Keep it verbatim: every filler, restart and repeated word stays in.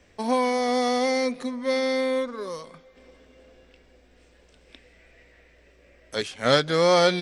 أكبر. أشهد أن